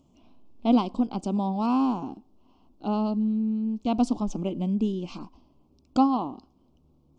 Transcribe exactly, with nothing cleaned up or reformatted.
หลายๆคนอาจจะมองว่าการประสบความสำเร็จนั้นดีค่ะก็